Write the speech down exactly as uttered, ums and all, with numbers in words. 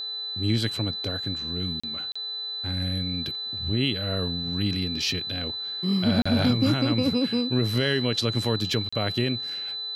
Music from a darkened room. And we are really in the shit now. um, and I'm, we're very much looking forward to jumping back in.